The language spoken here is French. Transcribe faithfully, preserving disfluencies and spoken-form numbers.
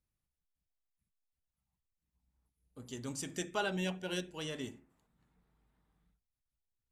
Ok, donc c'est peut-être pas la meilleure période pour y aller.